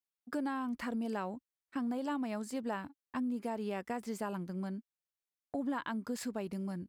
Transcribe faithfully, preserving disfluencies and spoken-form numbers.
गोनांथार मेलाव थांनाय लामायाव जेब्ला आंनि गारिआ गाज्रि जालांदोंमोन, अब्ला आं गोसो बायदोंमोन।